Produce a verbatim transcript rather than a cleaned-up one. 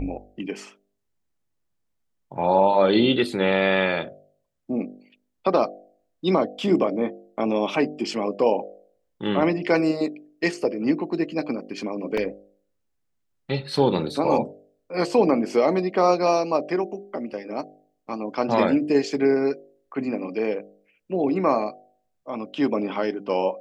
もいいです。ああ、いいですね。うん。ただ、今、キューバね、あの、入ってしまうと、アメうん。リカにエスタで入国できなくなってしまうので、え、そうなんですか？なの、えそうなんですよ。アメリカが、まあ、テロ国家みたいな、あの、感じではい。認定してる国なので、もう今、あの、キューバに入ると、